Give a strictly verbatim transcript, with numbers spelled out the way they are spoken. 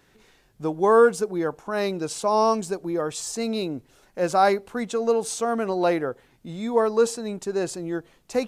The words that we are praying, the songs that we are singing, as I preach a little sermon later, you are listening to this and you're taking